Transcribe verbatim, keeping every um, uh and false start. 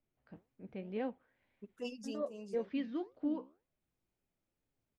entendeu? Entendi, Quando eu entendi. fiz o cu,